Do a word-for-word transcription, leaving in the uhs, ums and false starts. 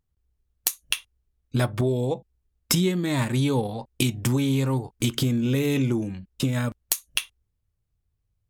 Labwor tye me aryo i dwiro i kin lee lum.